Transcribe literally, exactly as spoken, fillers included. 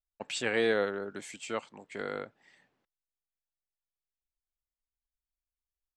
empirer euh, le futur. Donc, euh,